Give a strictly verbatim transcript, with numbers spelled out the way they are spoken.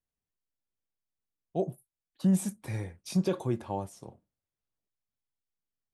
어, 비슷해. 진짜 거의 다 왔어.